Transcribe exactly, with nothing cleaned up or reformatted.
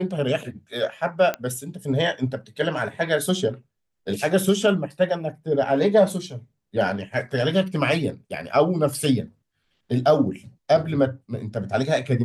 انت هيريحك حبه، بس انت في النهايه انت بتتكلم على حاجه سوشيال. الحاجه السوشيال محتاجه انك تعالجها سوشيال، يعني ح- تعالجها اجتماعيا يعني او نفسيا الاول، قبل ما ت- ما انت بتعالجها